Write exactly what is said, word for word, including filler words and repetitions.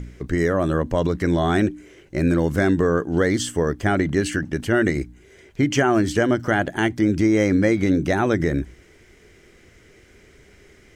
appear on the Republican line in the November race for county district attorney. He challenged Democrat acting D A Megan Galligan